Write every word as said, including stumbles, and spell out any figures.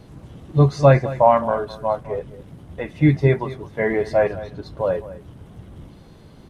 Looks like a farmer's market. A few tables with various items displayed.